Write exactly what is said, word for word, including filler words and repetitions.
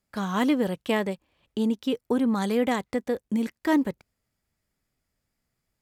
കാലു വിറയ്ക്കാതെ എനിക്ക് ഒരു മലയുടെ അറ്റത്ത് നിൽക്കാൻ പറ്റില്ല.